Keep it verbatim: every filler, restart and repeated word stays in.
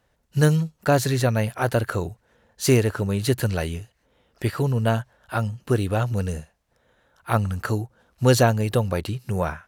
नों गाज्रि जानाय आदारखौ जे रोखोमै जोथोन लायो, बेखौ नुना आं बोरैबा मोनो। आं नोंखौ मोजाङै दं बायदि नुआ।